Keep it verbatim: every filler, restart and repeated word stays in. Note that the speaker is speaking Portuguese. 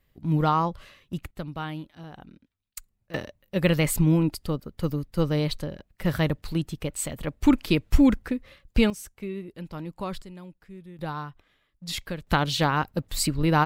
moral e que também uh, uh, agradece muito todo, todo, toda esta carreira política, etcétera. Porquê? Porque penso que António Costa não quererá descartar já a possibilidade